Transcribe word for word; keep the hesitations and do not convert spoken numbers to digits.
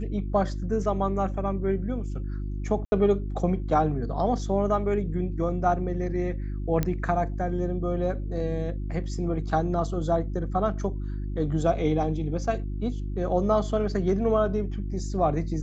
ilk başladığı zamanlar falan böyle biliyor musun? Çok da böyle komik gelmiyordu. Ama sonradan böyle gün göndermeleri, oradaki karakterlerin böyle e, hepsinin böyle kendine has özellikleri falan çok e, güzel, eğlenceli. Mesela hiç e, ondan sonra mesela yedi numara diye bir Türk dizisi vardı. Hiç